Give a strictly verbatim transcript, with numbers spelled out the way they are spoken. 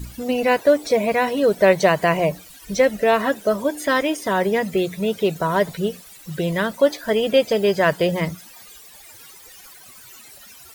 मेरा तो चेहरा ही उतर जाता है जब ग्राहक बहुत सारी साड़ियाँ देखने के बाद भी बिना कुछ खरीदे चले जाते हैं।